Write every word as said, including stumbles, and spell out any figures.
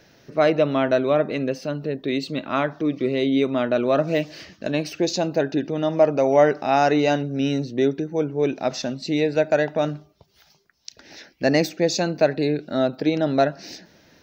Identify the modal verb in the sentence. तो इसमें are to जो है ये modal verb है. The next question thirty-two number. The word Aryan means beautiful. Full option C is the correct one. The next question thirty-three number.